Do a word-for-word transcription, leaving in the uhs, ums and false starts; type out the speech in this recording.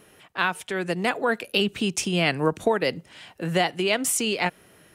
after the network A P T N reported that the M C